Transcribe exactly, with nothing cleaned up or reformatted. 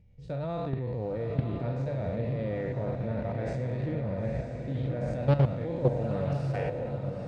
したなということを、えー、日々感じながらね、えー、こうやってなんか配信ができるのはね、いい暮らしだなということを思います。